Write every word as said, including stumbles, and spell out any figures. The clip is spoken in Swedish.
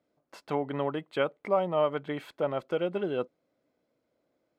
tog Nordic Jet Line över driften efter rederiet